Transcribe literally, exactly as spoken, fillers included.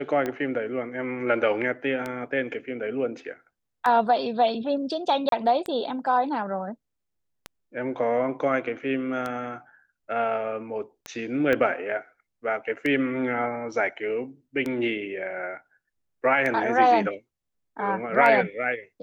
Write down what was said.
Tôi coi cái phim đấy luôn, em lần đầu nghe tia- tên cái phim đấy luôn chị ạ. À, vậy vậy phim chiến tranh đợt đấy thì em coi nào rồi? Em có coi cái phim uh, một chín một bảy ạ, và cái phim ờ, giải cứu binh nhì ờ, Ryan À, hay gì gì Ryan. đó. Đúng À, rồi, Ryan, Ryan. Ryan.